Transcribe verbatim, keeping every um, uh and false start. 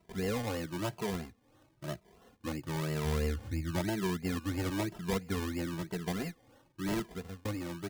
clair euh, de l'accord. Voilà. Donc, euh, c'est évidemment le, le gouvernement qui doit de, il y a une vingtaine d'années, mais le président, il y a un peu